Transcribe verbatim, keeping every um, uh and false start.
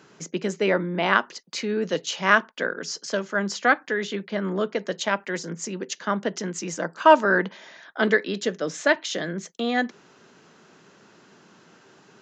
because they are mapped to the chapters. So for instructors, you can look at the chapters and see which competencies are covered under each of those sections. And